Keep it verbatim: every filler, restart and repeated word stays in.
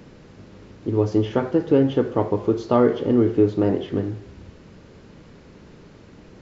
it was instructed to ensure proper food storage and refuse management